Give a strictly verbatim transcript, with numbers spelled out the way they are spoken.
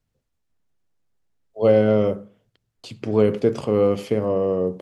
pourrait, euh, qui pourrait peut-être euh, faire. euh,